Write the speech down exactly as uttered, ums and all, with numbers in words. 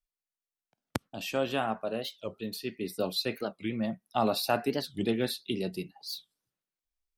Això ja apareix a principis del segle primer a les sàtires gregues i llatines.